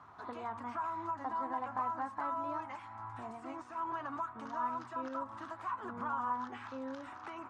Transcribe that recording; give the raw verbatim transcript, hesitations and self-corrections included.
चलिए आपने सबसे पहले फाइव बाय फाइव लिया, one two one two one